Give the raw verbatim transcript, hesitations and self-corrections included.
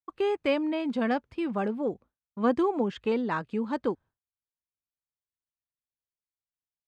કે તેમને ઝડપથી વળવું વધુ મુશ્કેલ લાગ્યું હતું.